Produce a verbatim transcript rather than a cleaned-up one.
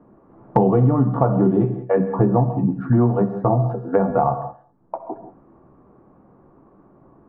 Aux rayons ultraviolets, elle présente une fluorescence verdâtre.